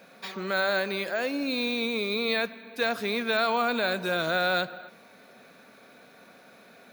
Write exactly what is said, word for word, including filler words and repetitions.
الرحمن أن يتخذ ولدا